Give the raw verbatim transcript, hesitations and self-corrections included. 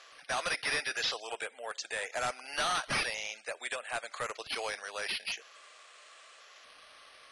Now, I'm going to get into this a little bit more today, and I'm not saying that we don't have incredible joy in relationship.